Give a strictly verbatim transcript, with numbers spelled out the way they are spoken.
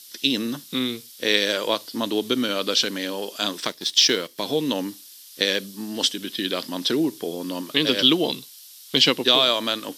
in mm. eh, och att man då bemödar sig med att äh, faktiskt köpa honom eh, måste ju betyda att man tror på honom. Det är inte ett eh, lån. Men köpa på. Ja, ja, men och